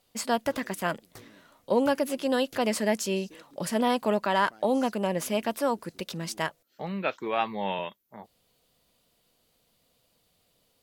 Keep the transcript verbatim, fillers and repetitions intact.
育ったタカさん。音楽好きの一家で育ち、幼い頃から音楽のある生活を送ってきました。音楽はもう